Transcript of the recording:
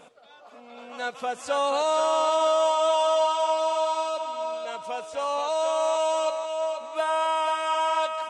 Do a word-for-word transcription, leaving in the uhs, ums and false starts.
نفسات نفسات